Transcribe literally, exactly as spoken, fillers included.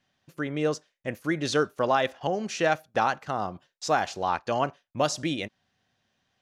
free meals, and free dessert for life. Homechef dot com slash locked on. Must be an